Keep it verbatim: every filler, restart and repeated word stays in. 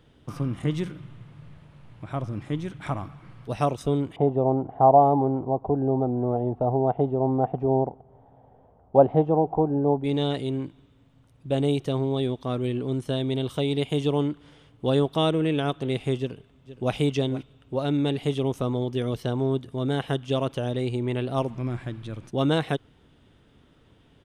حرث حجر وحرث حجر حرام. وحرث حجر حرام وكل ممنوع فهو حجر محجور. والحجر كل بناء بنيته، ويقال للأنثى من الخيل حجر، ويقال للعقل حجر وحجن. وأما الحجر فموضع ثمود وما حجرت عليه من الأرض وما حجرت وما حج